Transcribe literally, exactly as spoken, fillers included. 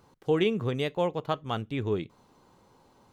ফৰিং ঘৈণীয়েকৰ কথাত মান্তি হৈ